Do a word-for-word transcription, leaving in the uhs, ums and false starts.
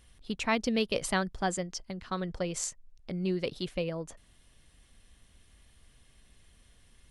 He tried to make it sound pleasant and commonplace, and knew that he failed.